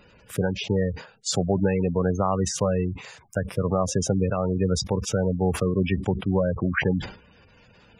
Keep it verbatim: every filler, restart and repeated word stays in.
finančně svobodnej nebo nezávislej, tak rovná si, jsem vyhrál někde ve sportce nebo v Eurojackpotu a jako už nemusím